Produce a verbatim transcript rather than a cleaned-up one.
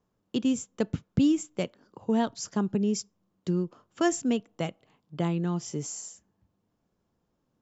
It is the piece that helps companies to first make that diagnosis.